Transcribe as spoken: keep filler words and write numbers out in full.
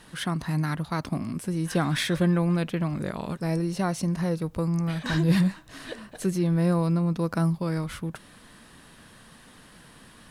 上台拿着话筒自己讲十分钟的这种聊，来了一下心态就崩了，感觉自己没有那么多干货要输出。